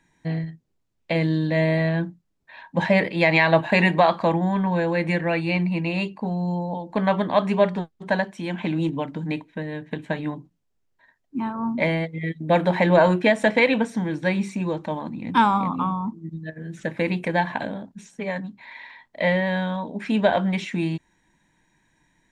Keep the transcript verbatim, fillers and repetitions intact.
ال بحير يعني على بحيرة بقى قارون ووادي الريان هناك، وكنا بنقضي برضو ثلاث أيام حلوين برضو هناك في في الفيوم. اه آه، برضو حلوة قوي، فيها سفاري بس مش زي سيوة طبعا، يعني اه يعني اه السفاري كده ح- بس يعني. آه، وفي بقى بنشوي